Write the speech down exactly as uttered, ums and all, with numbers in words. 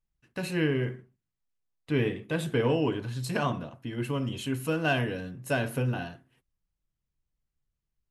但是，对，但是北欧我觉得是这样的，比如说你是芬兰人在芬兰。